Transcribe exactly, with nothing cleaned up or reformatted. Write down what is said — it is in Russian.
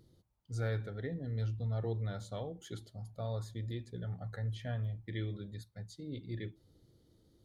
За это время международное сообщество стало свидетелем окончания периода деспотии и репрессий.